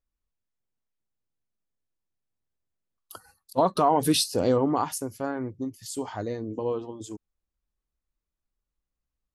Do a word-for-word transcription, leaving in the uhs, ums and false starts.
اتوقع ما فيش، ايوه هم احسن فعلا اتنين في السوق حاليا، بابا جونز